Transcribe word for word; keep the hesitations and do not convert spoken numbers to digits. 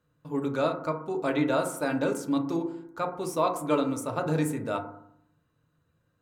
ಹುಡುಗ ಕಪ್ಪು Adidas sandals ಮತ್ತು ಕಪ್ಪು ಸಾಕ್ಸ್ಗಳನ್ನು ಸಹ ಧರಿಸಿದ್ದ.